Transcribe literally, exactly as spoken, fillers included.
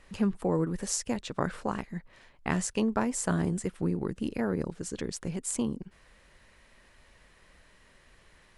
came forward with a sketch of our flyer, asking by signs if we were the aerial visitors they had seen.